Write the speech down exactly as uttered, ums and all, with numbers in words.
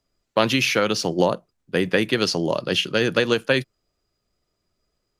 Bungie showed us a lot. They they give us a lot. They sh they they live they